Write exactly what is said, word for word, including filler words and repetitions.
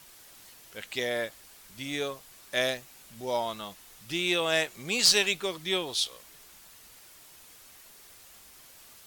perché Dio è buono, Dio è misericordioso.